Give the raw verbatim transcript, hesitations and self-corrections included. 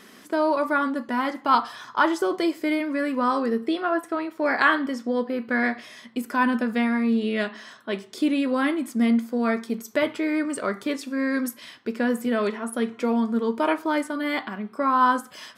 though around the bed, but I just thought they fit in really well with the theme I was going for. And this wallpaper is kind of the very uh, like kiddie one. It's meant for kids' bedrooms or kids' rooms because, you know, it has like drawn little butterflies on it and grass,